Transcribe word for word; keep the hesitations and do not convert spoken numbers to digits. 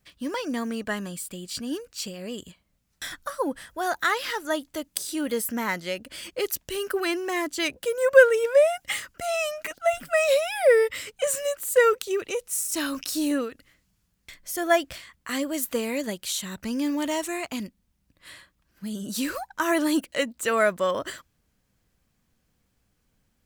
You might know me by my stage name, Cherry. Oh, well, I have like the cutest magic. It's pink wind magic. Can you believe it? Pink, like my hair. Isn't it so cute? It's so cute. So, like, I was there, like, shopping and whatever, and... Wait, you are, like, adorable.